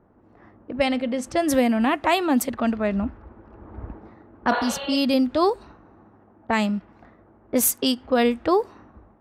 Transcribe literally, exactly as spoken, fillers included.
இப்போ எனக்கு டிஸ்டன்ஸ் வேணும்னா டைம் அந்த சைட் கொண்டு போயிடணும். அப்போ speed into time is equal to